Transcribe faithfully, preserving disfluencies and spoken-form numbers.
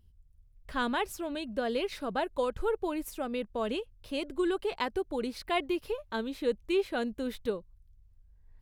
খামার শ্রমিক দলের সবার কঠোর পরিশ্রমের পরে ক্ষেতগুলোকে এত পরিষ্কার দেখে আমি সত্যিই সন্তুষ্ট।